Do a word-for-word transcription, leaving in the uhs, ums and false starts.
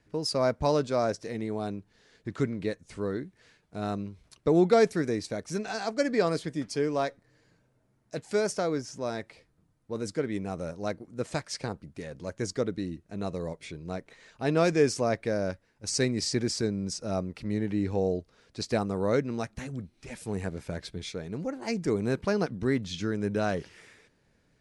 So I apologise to anyone who couldn't get through. Um, but we'll go through these factors. And I've got to be honest with you too. Like, at first I was like, well, there's got to be another, like, the facts can't be dead. Like, there's got to be another option. Like, I know there's like a, a senior citizens um, community hall just down the road. And I'm like, they would definitely have a fax machine. And what are they doing? They're playing like bridge during the day.